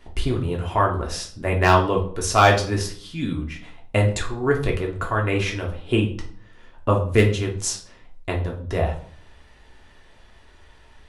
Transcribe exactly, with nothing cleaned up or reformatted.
puny and harmless, they now looked beside this huge and terrific incarnation of hate, of vengeance, and of death.